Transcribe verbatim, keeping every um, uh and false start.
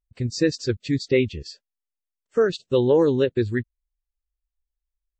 consists of two stages. First, the lower lip is re